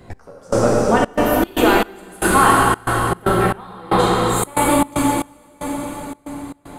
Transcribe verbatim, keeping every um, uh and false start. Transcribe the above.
One of the fleet drivers was caught, though their knowledge was saddened.